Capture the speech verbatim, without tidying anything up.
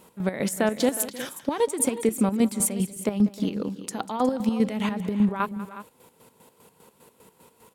So just wanted to take this moment to say thank you to all of you that have been rocking